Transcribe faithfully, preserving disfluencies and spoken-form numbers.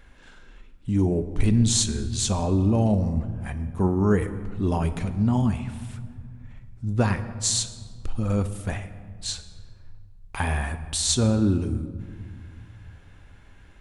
Your pincers are long and grip like a knife. That's perfect. Absolute.